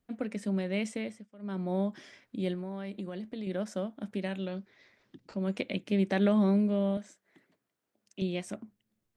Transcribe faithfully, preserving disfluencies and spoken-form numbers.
porque se humedece, se forma moho y el moho i- igual es peligroso aspirarlo. Como que hay que evitar los hongos y eso.